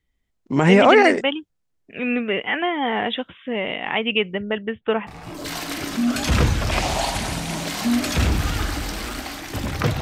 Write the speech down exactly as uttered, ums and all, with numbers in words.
ما هي يعني اه بالنسبة يعني. لي إن ب- انا شخص عادي جدا بلبس طرح